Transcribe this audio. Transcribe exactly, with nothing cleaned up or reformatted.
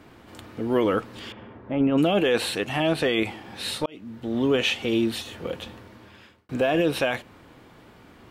the ruler. And you'll notice it has a slight bluish haze to it. That is actually